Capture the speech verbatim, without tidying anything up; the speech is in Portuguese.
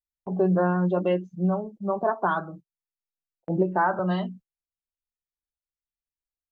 controle da diabetes não, não tratado. Complicado, né?